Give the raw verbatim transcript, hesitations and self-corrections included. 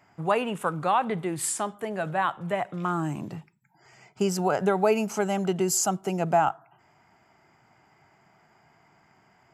waiting for God to do something about that mind. He's, they're waiting for them to do something about